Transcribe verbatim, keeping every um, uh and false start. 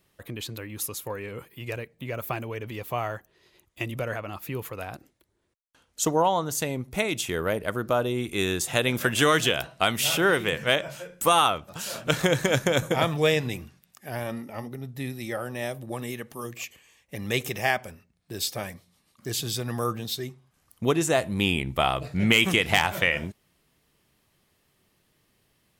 conditions are useless for you. You got to you got to find a way to V F R, and you better have enough fuel for that. So we're all on the same page here, right? Everybody is heading for Georgia. I'm sure of it, right? Bob. I'm landing, and I'm going to do the R NAV one eight approach and make it happen this time. This is an emergency. What does that mean, Bob? Make it happen.